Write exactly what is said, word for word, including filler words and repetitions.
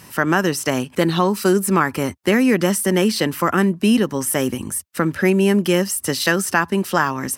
for Mother's Day, then Whole Foods Market. They're your destination for unbeatable savings. From premium gifts to show-stopping flowers,